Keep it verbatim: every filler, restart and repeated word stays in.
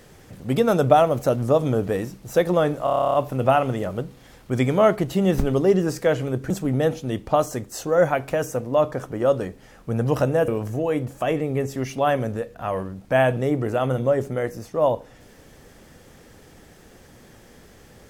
Begin on the bottom of Tzad Vav Mebez, the second line up from the bottom of the Yamud, where the Gemara continues in a related discussion with the prince. We mentioned a pasuk Tzror HaKesav Lakach B'Yadei, when the Nebuchadnezzar to avoid fighting against Yerushalayim and the, our bad neighbors Ammon and Moab from Eretz Yisrael.